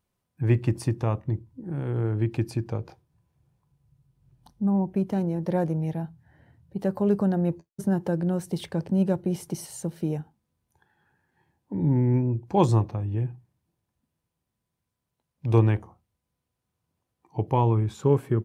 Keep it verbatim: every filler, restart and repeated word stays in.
Viki citatni, Viki citat. Imamo pitanje od Radimira. Pita koliko nam je poznata gnostička knjiga Pistis Sofia. Mm, poznata je. Donekle. O Palu i Sofiju